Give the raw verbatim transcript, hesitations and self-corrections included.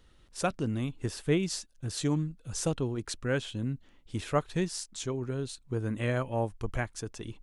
Suddenly, his face assumed a subtle expression. He shrugged his shoulders with an air of perplexity.